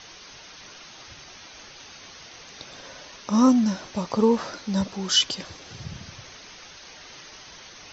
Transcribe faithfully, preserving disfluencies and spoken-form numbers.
анна покров на пушке